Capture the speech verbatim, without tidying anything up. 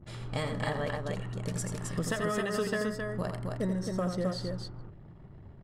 And I like, I like yeah, things like that. Was that really necessary? What? What? In this class, yes. yes.